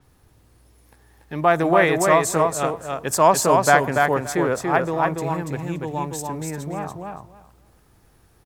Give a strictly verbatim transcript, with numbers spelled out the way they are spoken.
And by the and way, by the it's, way also, it's, also, uh, it's also it's also back and back forth, and forth too. too. I belong, I belong to him, but he belongs to me as well.